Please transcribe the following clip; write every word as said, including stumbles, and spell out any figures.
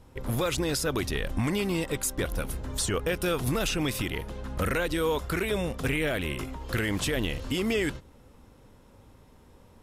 Важные события, мнения экспертов. Все это в нашем эфире. Радио Крым Реалии. Крымчане имеют